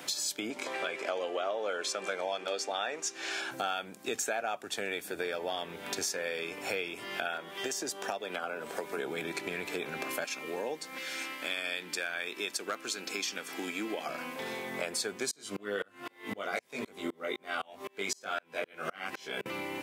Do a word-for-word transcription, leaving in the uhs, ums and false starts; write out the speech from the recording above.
speak, like L O L or something along those lines. Um, it's that opportunity for the alum to say, hey, um, this is probably not an appropriate way to communicate in a professional world, and uh, it's a representation of who you are. And so this is where what I think of you right now, based on that interaction,